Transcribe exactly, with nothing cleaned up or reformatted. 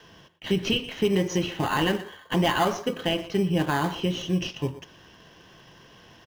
Kritik findet sich vor allem an der ausgeprägten hierarchischen Struktur.